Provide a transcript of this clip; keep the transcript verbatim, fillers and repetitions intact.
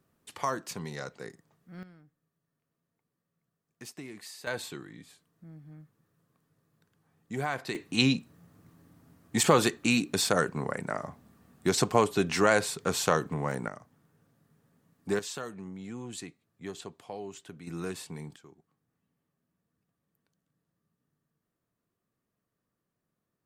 part to me, I think. Mm. It's the accessories. Mm-hmm. You have to eat. You're supposed to eat a certain way now. You're supposed to dress a certain way now. There's certain music you're supposed to be listening to.